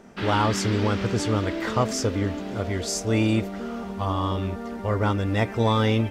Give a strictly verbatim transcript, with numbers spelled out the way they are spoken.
blouse and you want to put this around the cuffs of your of your sleeve um, or around the neckline.